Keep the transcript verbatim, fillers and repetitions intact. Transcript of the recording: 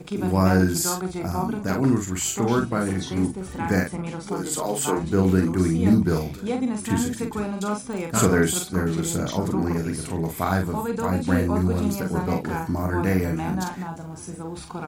was, um, that one was restored by a group that was also building, doing new build two sixty-two. So there's there was uh, ultimately, I think, a total of five of five brand new ones that were built with modern day engines.